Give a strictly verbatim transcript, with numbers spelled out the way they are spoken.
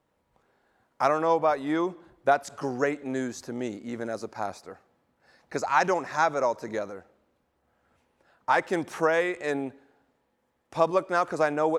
I don't know about you, that's great news to me, even as a pastor, because I don't have it all together. I can pray in public now because I know what